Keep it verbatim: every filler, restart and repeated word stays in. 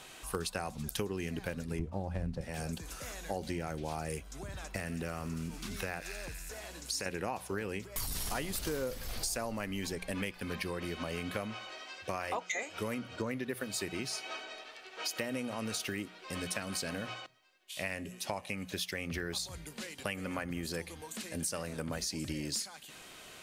first album, totally independently, all hand to hand, all D I Y, and um, that set it off, really. I used to sell my music and make the majority of my income by okay. going going to different cities, standing on the street in the town center, and talking to strangers, playing them my music, and selling them my C Ds.